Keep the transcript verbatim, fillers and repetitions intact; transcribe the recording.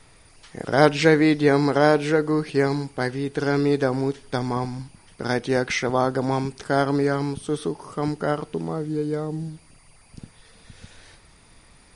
Раджавидьям, раджагухьям, павитрамидамуттамам, пратьякшавагамам дхармьям, сусукхам картумавьяям.